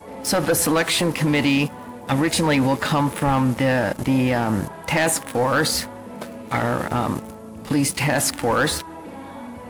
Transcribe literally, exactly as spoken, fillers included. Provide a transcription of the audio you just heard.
So the selection committee originally will come from the the um, task force, our um, police task force,